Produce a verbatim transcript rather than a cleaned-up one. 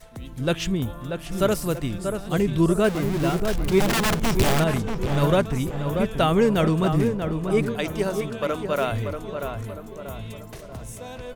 लक्ष्मी, सरस्वती आणि दुर्गा देवीला केंद्रवरती ठेवणारी नवरात्री ही तामिळनाडूमध्ये एक ऐतिहासिक परंपरा आहे.